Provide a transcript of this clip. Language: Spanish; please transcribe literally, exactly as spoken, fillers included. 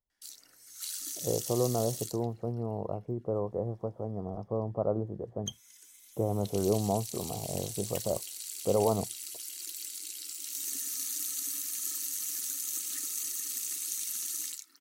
Eh, solo una vez que tuve un sueño así, pero que ese fue sueño, me fue un parálisis del sueño. Que me subió un monstruo, más sí fue feo. Pero bueno.